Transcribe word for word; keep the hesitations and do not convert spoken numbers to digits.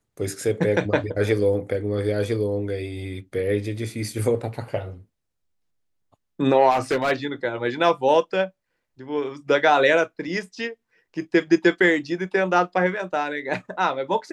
Depois que você pega uma viagem longa, pega uma viagem longa e perde, é difícil de voltar para casa. Nossa, eu imagino, cara. Imagina a volta tipo, da galera triste que teve de ter perdido e ter andado para arrebentar, né, cara? Ah, mas é bom que